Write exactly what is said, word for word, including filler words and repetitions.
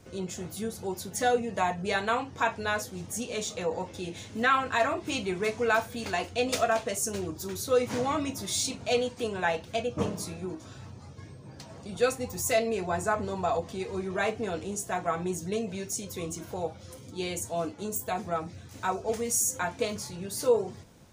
introduce or to tell you that we are now partners with D H L. Okay, now I don't pay the regular fee like any other person would do. So if you want me to ship anything, like anything to you, you just need to send me a WhatsApp number, okay, or you write me on Instagram, Miss Bling Beauty twenty-four. Yes, on Instagram. I will always attend to you. So